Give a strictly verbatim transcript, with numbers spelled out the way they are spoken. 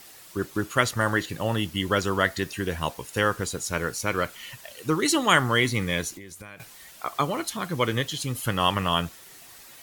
Re- repressed memories can only be resurrected through the help of therapists, et cetera, et cetera. The reason why I'm raising this is that I, I want to talk about an interesting phenomenon